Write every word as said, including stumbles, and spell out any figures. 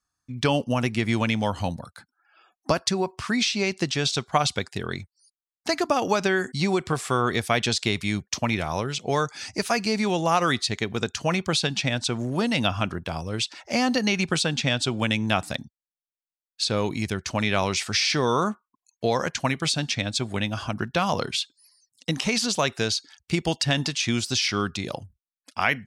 don't want to give you any more homework. But to appreciate the gist of prospect theory, think about whether you would prefer if I just gave you twenty dollars or if I gave you a lottery ticket with a twenty percent chance of winning one hundred dollars and an eighty percent chance of winning nothing. So either twenty dollars for sure or a twenty percent chance of winning one hundred dollars. In cases like this, people tend to choose the sure deal. I'd